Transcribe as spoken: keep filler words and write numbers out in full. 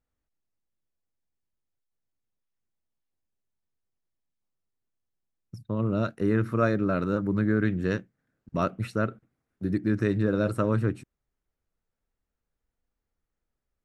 Sonra Airfryer'larda bunu görünce bakmışlar düdüklü tencereler savaş açıyor.